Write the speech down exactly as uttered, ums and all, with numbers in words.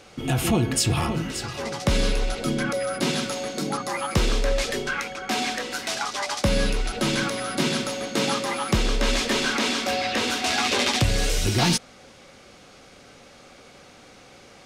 Erfolg zu haben. Begeistert.